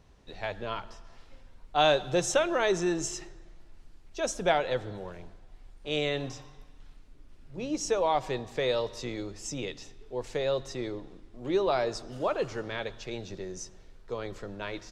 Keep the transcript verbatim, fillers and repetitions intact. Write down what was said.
It had not. Uh, the sun rises just about every morning, and we so often fail to see it or fail to realize what a dramatic change it is going from night